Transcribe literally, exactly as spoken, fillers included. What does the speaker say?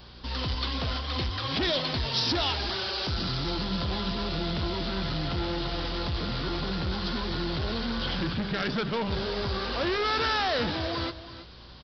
Kill shot. You guys at home, are you ready?